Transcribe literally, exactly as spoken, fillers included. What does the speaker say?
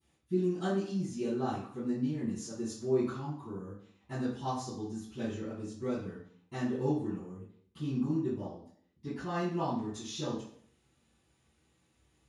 feeling uneasy alike from the nearness of this boy conqueror and the possible displeasure of his brother and overlord, King Gundebald, declined longer to shelter